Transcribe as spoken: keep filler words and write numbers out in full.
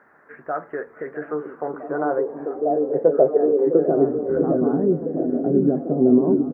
Plus tard que quelque chose fonctionne avec et ça, ça fait ça, ça avec du travail, avec de l'acharnement.